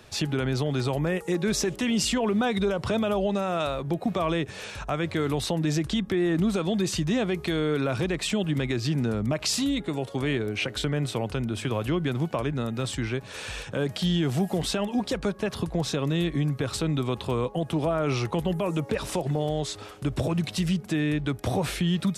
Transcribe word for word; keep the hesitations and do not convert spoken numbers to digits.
Cible de la maison désormais et de cette émission, le Mag de l'après-midi. Alors on a beaucoup parlé avec l'ensemble des équipes et nous avons décidé avec la rédaction du magazine Maxi, que vous retrouvez chaque semaine sur l'antenne de Sud Radio, eh bien de vous parler d'un, d'un sujet qui vous concerne ou qui a peut-être concerné une personne de votre entourage. Quand on parle de performance, de productivité, de profit, toutes